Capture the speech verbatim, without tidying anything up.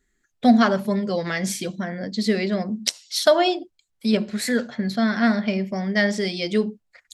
动画的风格我蛮喜欢的，就是有一种稍微也不是很算暗黑风，但是也就